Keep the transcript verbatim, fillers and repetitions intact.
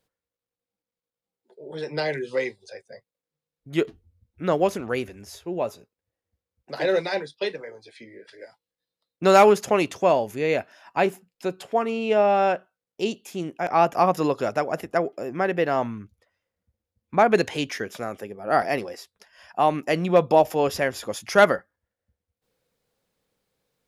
Was it Niners Ravens? I think. You, no, it wasn't Ravens. Who was it? I know the Niners played the Ravens a few years ago. No, that was twenty twelve. Yeah, yeah. I the twenty eighteen. I, I'll, I'll have to look it up. That I think that it might have been um, might have been the Patriots. Now I'm thinking about it. All right. Anyways, um, and you have Buffalo, San Francisco. So Trevor,